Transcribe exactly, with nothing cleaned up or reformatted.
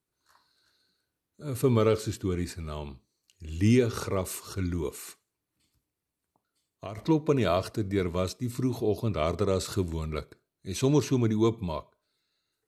Vanmiddag se storie se naam, Leegraf geloof. Hartklop aan die agterdeur was die vroegoggend harder as gewoonlik, en sommer so met die oopmaak.